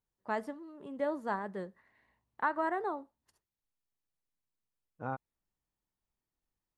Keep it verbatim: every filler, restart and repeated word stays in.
quase um endeusada. Agora não.